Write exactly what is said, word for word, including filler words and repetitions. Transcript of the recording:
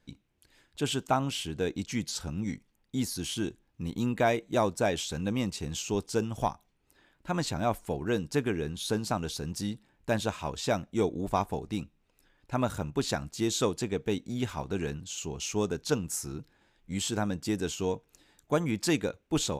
这是当时的一句成语，意思是你应该要在神的面前说真话。他们想要否认这个人身上的神迹，但是好像又无法否定。他们很不想接受这个被医好的人所说的证词，于是他们接着说，关于这个不守